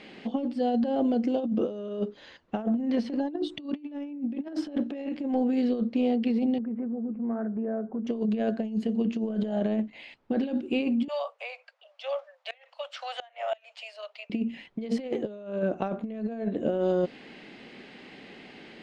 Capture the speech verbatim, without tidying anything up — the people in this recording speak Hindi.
बहुत ज़्यादा मतलब अ, आपने जैसे कहा ना स्टोरी लाइन बिना सर पैर के मूवीज़ होती हैं, किसी ने किसी को कुछ मार दिया, कुछ हो गया, कहीं से कुछ हुआ जा रहा है। मतलब एक जो एक जो दिल को छू जाने वाली चीज़ होती थी, जैसे अ, आपने अगर अ